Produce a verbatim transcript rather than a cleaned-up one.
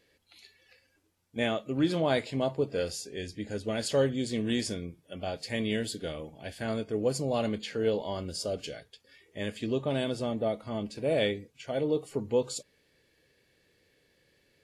Now, the reason why I came up with this is because when I started using Reason about ten years ago, I found that there wasn't a lot of material on the subject. And if you look on Amazon dot com today, try to look for books